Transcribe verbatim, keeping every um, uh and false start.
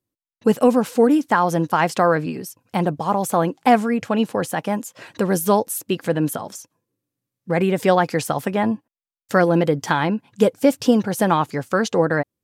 With over forty thousand five-star reviews and a bottle selling every twenty-four seconds, the results speak for themselves. Ready to feel like yourself again? For a limited time, get fifteen percent off your first order